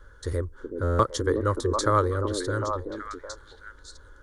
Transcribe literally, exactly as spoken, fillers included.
to him, uh, much of it not entirely understandable.